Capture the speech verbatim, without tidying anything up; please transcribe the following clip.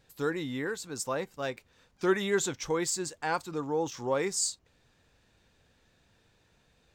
thirty years of his life, like thirty years of choices after the Rolls Royce.